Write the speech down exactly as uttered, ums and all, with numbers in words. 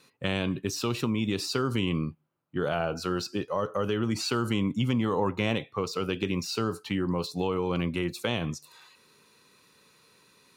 And is social media serving your ads, or is it, are, are they really serving even your organic posts? Are they getting served to your most loyal and engaged fans?